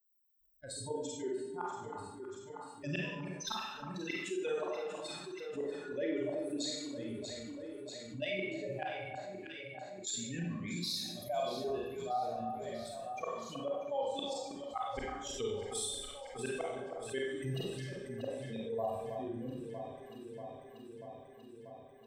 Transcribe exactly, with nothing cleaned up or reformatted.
as the Holy Spirit's power. And then we taught them to each of their lives where they would have this names that had some memories of how the Lord had God and church and what calls these our favorite stories. Because it was very intimate in their life.